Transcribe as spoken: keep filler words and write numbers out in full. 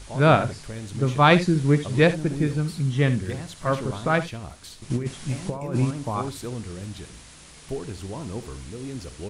Thus, the vices which despotism engenders are precisely which equality fosters. Ford has won over millions of